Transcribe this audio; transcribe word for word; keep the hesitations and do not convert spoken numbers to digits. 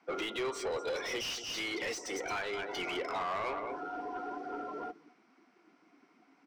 a video for the H D S D I D V R.